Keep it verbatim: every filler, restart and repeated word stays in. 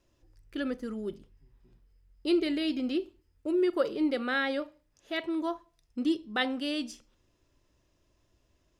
kilometre uji inde leydi ndi ummi ko inde maayo hetgo ndi bangeji